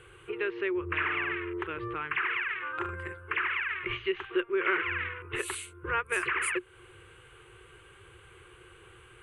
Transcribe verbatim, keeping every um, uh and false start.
He does say what they are first time. Oh, okay. It's just that we're... Rabbit...